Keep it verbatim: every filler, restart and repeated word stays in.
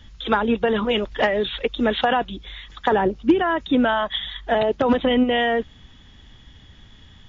كما علي البلهوين كما الفارابي في القلعه الكبيره كما تو مثلا